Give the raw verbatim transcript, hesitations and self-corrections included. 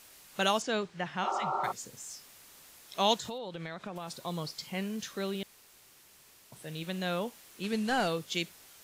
but also the housing crisis. All told, America lost almost ten trillion dollars. And even though, even though J